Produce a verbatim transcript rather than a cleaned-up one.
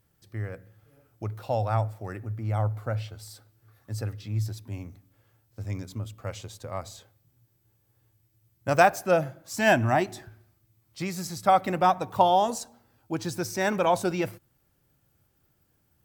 Spirit would call out for it. It would be our precious instead of Jesus being the thing that's most precious to us. Now that's the sin, right? Jesus is talking about the cause, which is the sin, but also the effect.